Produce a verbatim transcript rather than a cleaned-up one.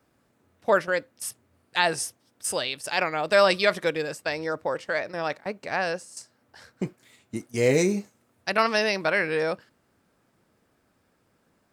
portraits as slaves. I don't know. They're like, you have to go do this thing. You're a portrait. And they're like, I guess. Y- yay? I don't have anything better to do.